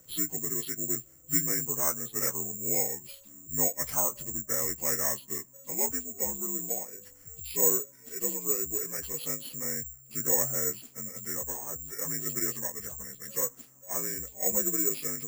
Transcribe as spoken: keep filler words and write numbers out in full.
sequel to do a sequel with the main protagonist that everyone loves, not a character that we barely played as that a lot of people don't really like. So it doesn't really, it makes no sense to me to go ahead and, and do that. But I, I mean, this video is about the Japanese thing, so I mean, I'll make a video soon to